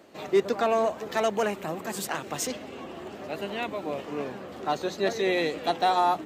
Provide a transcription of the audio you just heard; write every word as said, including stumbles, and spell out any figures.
Itu kalau kalau boleh tahu kasus apa sih? Kasusnya apa, Bos? Kasusnya sih kata